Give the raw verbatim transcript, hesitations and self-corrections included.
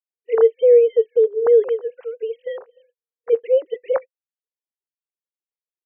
and the series has sold millions of copies since. It paints a picture